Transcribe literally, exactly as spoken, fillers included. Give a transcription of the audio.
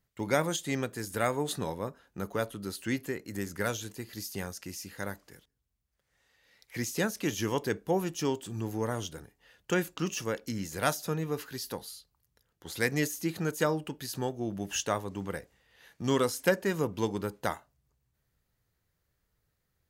Тогава ще имате здрава основа, на която да стоите и да изграждате християнския си характер. Християнският живот е повече от новораждане. Той включва и израстване в Христос. Последният стих на цялото писмо го обобщава добре. Но растете в благодатта.